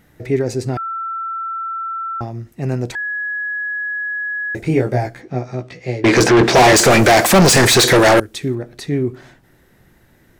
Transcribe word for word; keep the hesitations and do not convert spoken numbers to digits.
I P address is not, um, and then the target I P are back uh, up to A, because the reply is going back from the San Francisco router to to